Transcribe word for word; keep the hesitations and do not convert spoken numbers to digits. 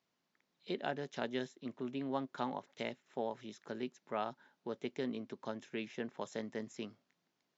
eight other charges including one count of theft for his colleague's bra were taken into consideration for sentencing